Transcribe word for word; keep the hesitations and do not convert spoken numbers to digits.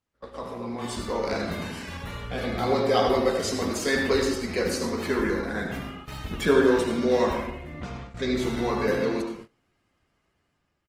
a couple of months ago, and and I went there. I went back to some of the same places to get some material, and materials were more, things were more there. There was